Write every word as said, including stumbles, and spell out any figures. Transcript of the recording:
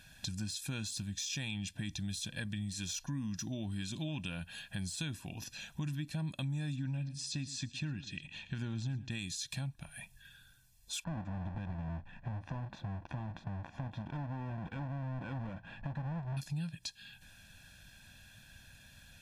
of this first of exchange paid to Mister Ebenezer Scrooge or his order, and so forth, would have become a mere United States security if there was no days to count by. Scrooge went to bed again, and thought and thought and thought it over and over and over, and could make nothing of it.